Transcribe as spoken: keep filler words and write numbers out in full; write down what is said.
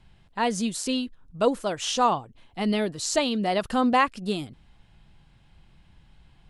As you see, both are shod, and they're the same that have come back again.